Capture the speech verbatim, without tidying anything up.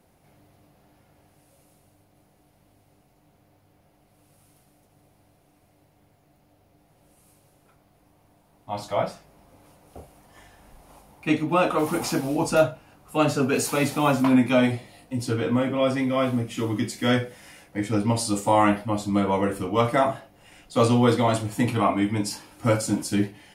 Nice, guys. Okay, good work. Grab a quick sip of water. Find yourself a bit of space, guys. I'm going to go into a bit of mobilising, guys. Make sure we're good to go. Make sure those muscles are firing, nice and mobile, ready for the workout. So as always, guys, we're thinking about movements pertinent to